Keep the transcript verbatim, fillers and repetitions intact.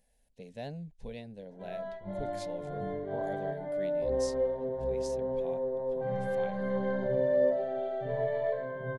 They then put in their lead, quicksilver, or other ingredients and place their pot upon the fire.